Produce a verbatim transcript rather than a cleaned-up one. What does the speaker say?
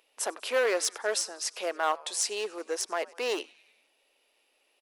Some curious persons came out to see who this might be.